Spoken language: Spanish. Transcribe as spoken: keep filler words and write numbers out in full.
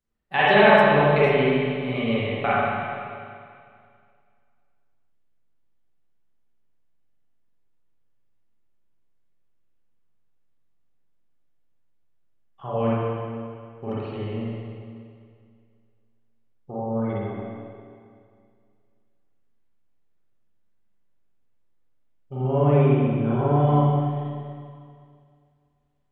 Allá supongo que sí, eh, funk. Ay, ¿por qué? Uy, no. Uy, no.